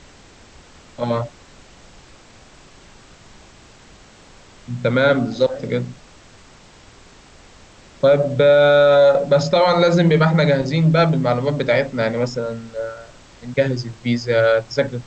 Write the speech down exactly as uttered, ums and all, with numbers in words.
اه تمام بالظبط كده. طيب آه، بس طبعا لازم يبقى احنا جاهزين بقى بالمعلومات بتاعتنا، يعني مثلا آه، نجهز الفيزا، تذاكر